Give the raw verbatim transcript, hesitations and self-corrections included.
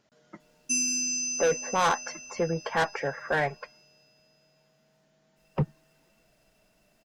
They plot to recapture Frank.